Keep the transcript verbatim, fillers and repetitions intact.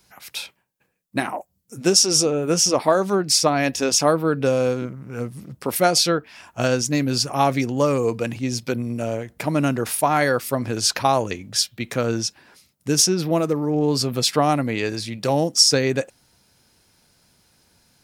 Now, this is a this is a Harvard scientist, Harvard uh, uh, professor. Uh, his name is Avi Loeb, and he's been uh, coming under fire from his colleagues because this is one of the rules of astronomy: is you don't say that